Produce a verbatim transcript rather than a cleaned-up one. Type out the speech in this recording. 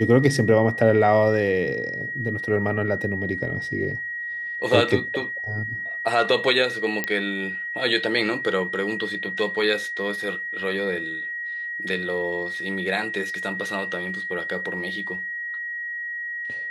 Yo creo que siempre vamos a estar al lado de, de nuestros hermanos latinoamericanos, así que O sea, cualquier tú, tú, cosa. ajá, tú apoyas como que el... Ah, yo también, ¿no? Pero pregunto si tú, tú apoyas todo ese rollo del, de los inmigrantes que están pasando también pues por acá, por México.